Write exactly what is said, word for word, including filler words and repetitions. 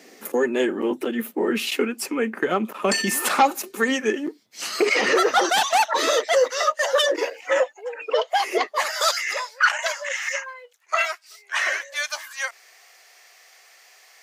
Fortnite Rule thirty-four, showed it to my grandpa. He stopped breathing.